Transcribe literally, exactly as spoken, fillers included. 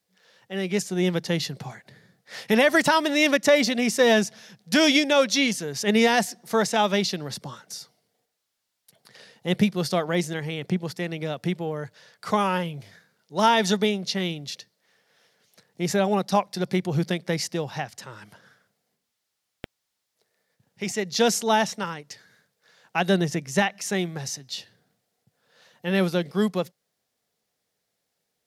And it gets to the invitation part. And every time in the invitation, he says, do you know Jesus? And he asks for a salvation response. And people start raising their hand. People standing up. People are crying. Lives are being changed. He said, I want to talk to the people who think they still have time. He said, just last night, I done this exact same message. And there was a group of